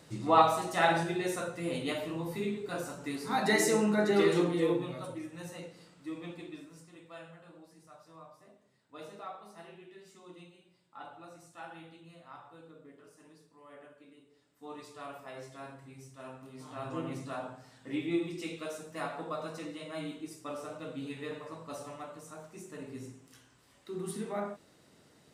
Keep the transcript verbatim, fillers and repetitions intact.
वो आपसे चार्ज भी ले सकते हैं या फिर वो फ्री भी कर सकते हैं। हाँ, जैसे उनका जो जो भी उनका बिजनेस है, जो भी उनके बिजनेस की रिक्वायरमेंट है उस हिसाब से वो आपसे, वैसे तो आपको सारी डिटेल शो हो जाएगी। आर प्लस स्टार रेटिंग है, आपको एक बेटर सर्विस प्रोवाइडर के लिए four star, five star, three star, to star, one star review भी चेक कर सकते हैं। आपको पता चल जाएगा ये इस पर्सन का बिहेवियर मतलब कस्टमर के साथ किस तरीके से। तो दूसरी बात